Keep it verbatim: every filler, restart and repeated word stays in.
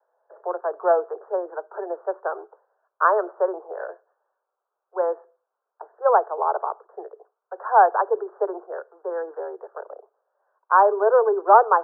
fortified growth and change that I've put in a system, I am sitting here with, I feel like, a lot of opportunity, because I could be sitting here very, very differently. I literally run my